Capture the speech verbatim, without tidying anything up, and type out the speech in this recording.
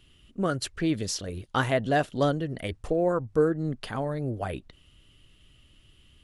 Months previously, I had left London a poor, burdened, cowering wight.